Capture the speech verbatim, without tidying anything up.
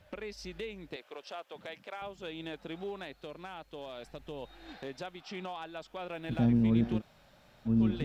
presidente crociato Kyle Krause in tribuna, è tornato, è stato già vicino alla squadra nella rifinitura.